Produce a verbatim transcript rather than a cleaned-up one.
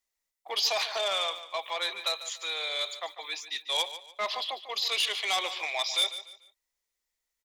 Cursa, aparent ați, ați cam povestit-o. A fost o cursă și o finală frumoasă.